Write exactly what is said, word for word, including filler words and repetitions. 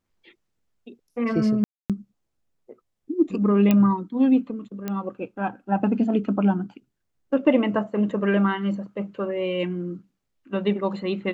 Sí, sí. Em, mucho problema, tú viviste mucho problema porque la, la vez que saliste por la noche, tú experimentaste mucho problema en ese aspecto de mm, lo típico que se dice